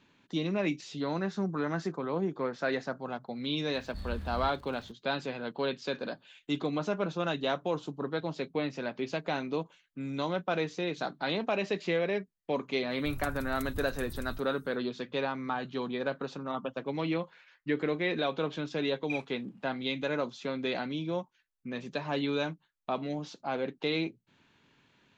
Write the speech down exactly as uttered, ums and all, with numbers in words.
tienen adicciones o un problema psicológico, o sea, ya sea por la comida, ya sea por el tabaco, las sustancias, el alcohol, etcétera. Y como esa persona ya por su propia consecuencia la estoy sacando, no me parece, o sea, a mí me parece chévere porque a mí me encanta nuevamente la selección natural, pero yo sé que la mayoría de las personas no van a pensar como yo. Yo creo que la otra opción sería como que también darle la opción de amigo, necesitas ayuda, vamos a ver qué